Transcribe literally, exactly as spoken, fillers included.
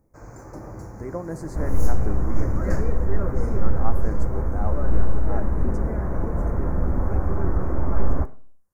They don't necessarily have to reinvent an offense without